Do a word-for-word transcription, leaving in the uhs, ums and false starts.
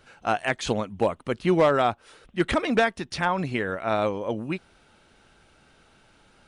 uh, excellent book. But you are uh, you're coming back to town here uh, a week.